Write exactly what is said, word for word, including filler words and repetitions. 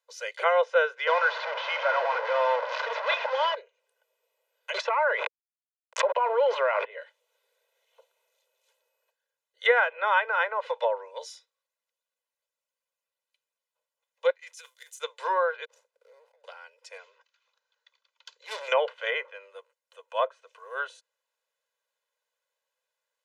We'll say, Carl says the owner's too cheap, I don't want to go. It's week one. I'm sorry. Football rules are out here. Yeah, no, I know, I know football rules. But it's it's the Brewer. It's hold on, Tim. You have no faith in the the Bucks, the Brewers.